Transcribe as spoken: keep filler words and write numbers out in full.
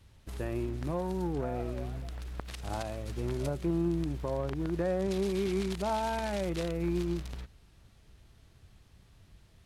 Same old way, I've been looking for you day by day.